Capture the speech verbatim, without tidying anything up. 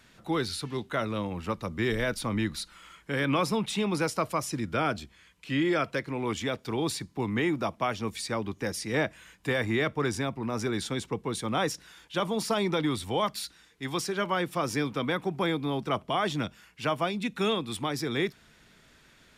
Coisa sobre o Carlão, J B, Edson, amigos. É, nós não tínhamos esta facilidade que a tecnologia trouxe por meio da página oficial do T S E, T R E, por exemplo, nas eleições proporcionais. Já vão saindo ali os votos e você já vai fazendo também, acompanhando na outra página, já vai indicando os mais eleitos.